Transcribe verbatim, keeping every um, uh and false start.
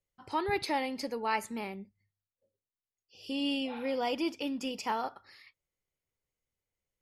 Upon returning to the wise men, he related in detail